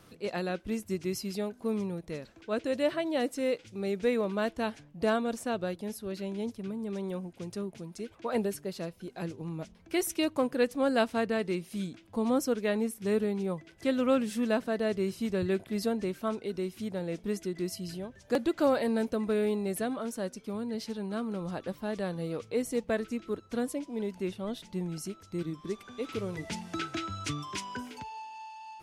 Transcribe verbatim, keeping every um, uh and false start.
et à la prise de décision communautaire. Wato dai hanya ce mai baiwa mata damar sa bakin su wajen yanke manya-manyan hukunce-hukunce waɗanda suka shafi al'umma. Qu'est-ce que concrètement la FADA des filles? Comment s'organisent les réunions? Quel rôle joue la FADA des filles dans l'inclusion des femmes et des filles dans les prises de décision? Ga duka waɗannan tambayoyin ne zamu amsa cikin wannan shirin namu na mu haɗa fada na yau. Et c'est parti pour trente-cinq minutes d'échange, de musique, de rubriques et chroniques.